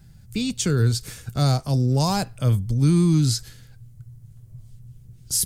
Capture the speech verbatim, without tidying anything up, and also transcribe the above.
features uh, a lot of blues